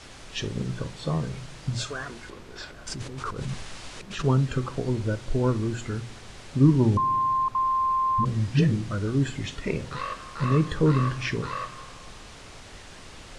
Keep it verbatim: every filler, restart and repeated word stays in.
Children felt sorry and swam for him as fast as they could. Each one took hold of that poor rooster, Lulu and Jenny by the rooster's tail, and they towed him to shore.